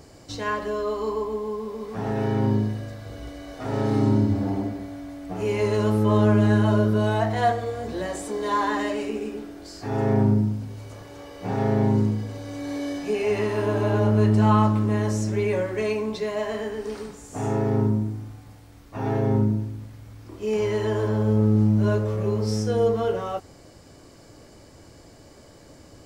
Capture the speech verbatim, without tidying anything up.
Shadow, here forever, endless night. Here the darkness rearranges. Here the crucible of